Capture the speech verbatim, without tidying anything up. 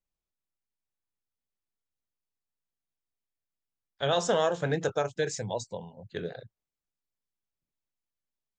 انا اصلا اعرف ان انت بتعرف ترسم اصلا وكده يعني.